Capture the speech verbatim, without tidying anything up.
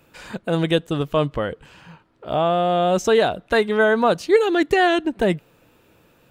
And then we get to the fun part. Uh, so yeah, thank you very much. You're not my dad. Thank you.